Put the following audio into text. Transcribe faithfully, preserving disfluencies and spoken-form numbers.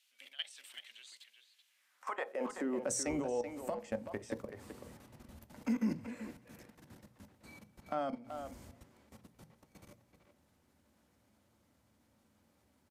be nice if we could just, we could just put it into, put it into a single, a single function, function, basically. um, um,